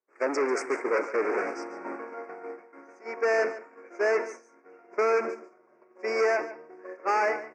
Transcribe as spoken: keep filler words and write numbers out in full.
Renzo, you speak about favorite dance. Sieben, sechs, fünf, vier, drei.